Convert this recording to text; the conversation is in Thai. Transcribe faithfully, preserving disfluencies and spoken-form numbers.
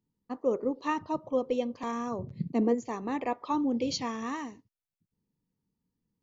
อัปโหลดรูปภาพครอบครัวไปยังคลาวด์ แต่มันสามารถรับข้อมูลได้ช้า